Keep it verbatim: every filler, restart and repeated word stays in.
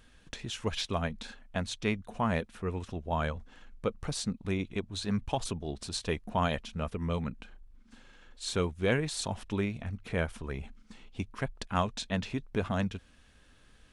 his rushlight and stayed quiet for a little while, but presently it was impossible to stay quiet another moment. So very softly and carefully he crept out and hid behind a